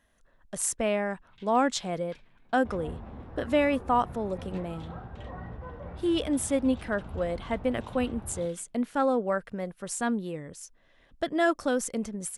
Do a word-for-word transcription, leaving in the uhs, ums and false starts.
A spare, large-headed, ugly, but very thoughtful-looking man. He and Sidney Kirkwood had been acquaintances and fellow workmen for some years, but no close intimacy